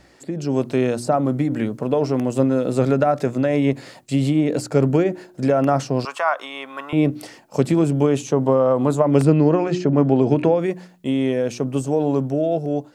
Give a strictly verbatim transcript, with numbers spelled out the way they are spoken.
Досліджувати саме Біблію, продовжуємо заглядати в неї, в її скарби для нашого життя. І мені хотілося б, щоб ми з вами занурились, щоб ми були готові і щоб дозволили Богу